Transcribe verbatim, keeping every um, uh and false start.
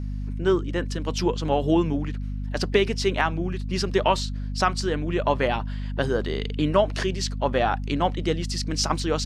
ned i den temperatur som overhovedet muligt. Altså begge ting er muligt, ligesom det også samtidig er muligt at være, hvad hedder det, enormt kritisk og være enormt idealistisk, men samtidig også